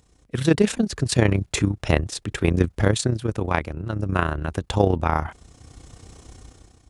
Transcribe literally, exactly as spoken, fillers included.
It was a difference concerning two pence between the persons with the wagon and the man at the toll bar.